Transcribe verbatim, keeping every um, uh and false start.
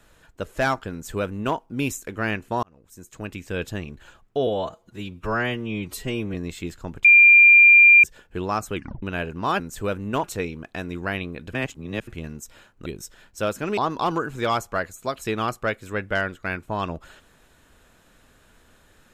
the Falcons, who have not missed a grand final since twenty thirteen, or the brand new team in this year's competition, who last week eliminated Titans, who have not team and the reigning defending champions. So it's going to be. I'm, I'm rooting for the Icebreakers. I'd like to see an Icebreakers Red Barons grand final.